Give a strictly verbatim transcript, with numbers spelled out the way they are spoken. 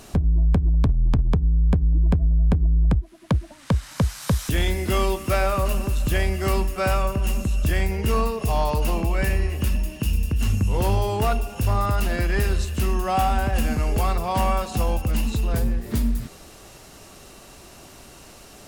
Jingle bells, jingle bells, jingle all the way. Oh, what fun it is to ride in a one-horse open sleigh.